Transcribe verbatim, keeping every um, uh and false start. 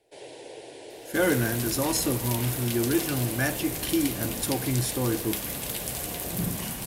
Fairyland is also home to the original Magic Key and Talking Storybook.